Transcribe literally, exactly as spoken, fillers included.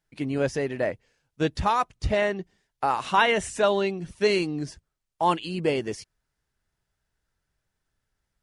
in U S A Today. The top ten uh, highest selling things on eBay this year.